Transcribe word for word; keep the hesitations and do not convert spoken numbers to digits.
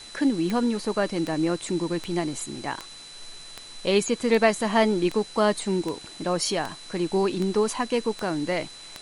큰 위험 요소가 된다며 중국을 비난했습니다. 에이씨티를 발사한 미국과 중국, 러시아, 그리고 인도 사 개국 가운데